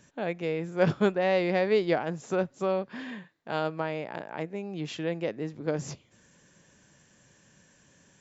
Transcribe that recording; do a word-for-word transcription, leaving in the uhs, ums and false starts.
Okay, so there you have it, your answer. So uh my I I think you shouldn't get this because